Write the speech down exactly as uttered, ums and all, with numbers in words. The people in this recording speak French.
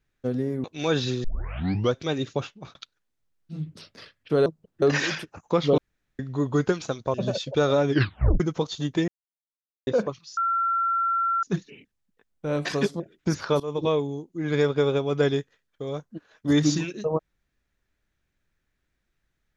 Aller où? Moi, j'ai Batman et franchement, Tu vas aller tu vas franchement, Go- Gotham, ça me parle de super avec beaucoup d'opportunités. Et franchement, ah, franchement, ce sera un endroit où, où je rêverais vraiment d'aller, tu vois. Mais le si, gouvernement,